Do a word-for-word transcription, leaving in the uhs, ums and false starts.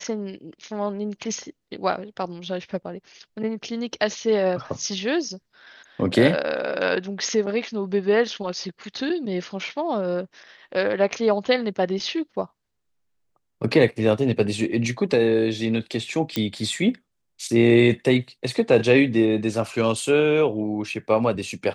C'est une, enfin, on est une, cli- ouais, pardon, j'arrive pas à parler. On est une clinique assez euh, prestigieuse. Ok. Euh, donc c'est vrai que nos B B L sont assez coûteux, mais franchement, euh, euh, la clientèle n'est pas déçue, quoi. Ok, la clarté n'est pas déçue. Et du coup, t'as- j'ai une autre question qui, qui suit. C'est, t'as eu- est-ce que tu as déjà eu des, des influenceurs ou, je sais pas moi, des super